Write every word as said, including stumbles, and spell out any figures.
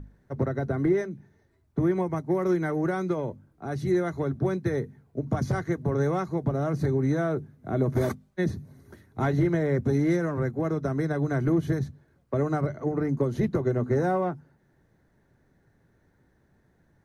por acá también. Tuvimos, me acuerdo, inaugurando allí debajo del puente un pasaje por debajo para dar seguridad a los peatones. Allí me pidieron, recuerdo también, algunas luces para una, un rinconcito que nos quedaba.